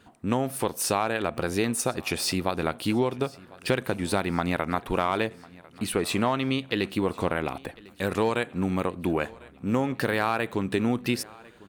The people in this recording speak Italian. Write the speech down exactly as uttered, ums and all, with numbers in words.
Non forzare la presenza eccessiva della keyword, cerca di usare in maniera naturale i suoi sinonimi e le keyword correlate. Errore numero due. Non creare contenuti